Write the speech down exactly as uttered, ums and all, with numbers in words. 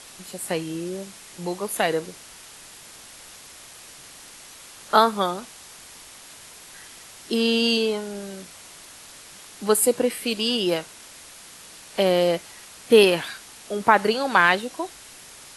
Deixa eu sair. Buga o cérebro. Aham. E hum, você preferia é, ter um padrinho mágico